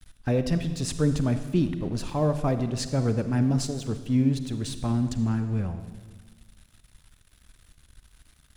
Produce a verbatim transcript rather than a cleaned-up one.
I attempted to spring to my feet, but was horrified to discover that my muscles refused to respond to my will.